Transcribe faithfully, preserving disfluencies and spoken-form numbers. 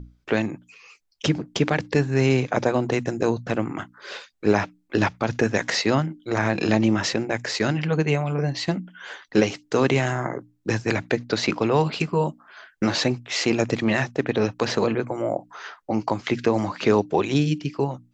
en- ¿qué, qué partes de Attack on Titan te gustaron más? ¿Las, las partes de acción? La, la animación de acción es lo que te llamó la atención? ¿La historia desde el aspecto psicológico? No sé si la terminaste, pero después se vuelve como un conflicto como geopolítico.